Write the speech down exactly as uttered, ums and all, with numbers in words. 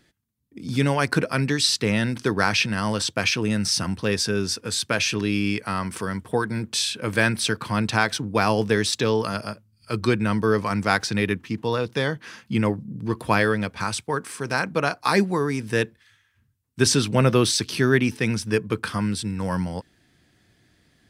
You know, I could understand the rationale, especially in some places, especially um, for important events or contacts, while there's still a, a good number of unvaccinated people out there, you know, requiring a passport for that. But I, I worry that this is one of those security things that becomes normal.